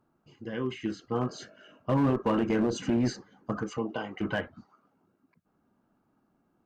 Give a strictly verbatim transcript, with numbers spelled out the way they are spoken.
Dioecious plants, however, polygamous trees, occur from time to time.